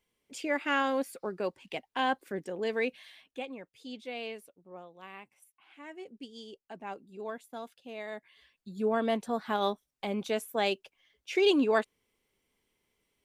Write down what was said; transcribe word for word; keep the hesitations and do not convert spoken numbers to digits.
to your house or go pick it up for delivery. Get in your P Js, relax, have it be about your self-care, your mental health, and just like treating your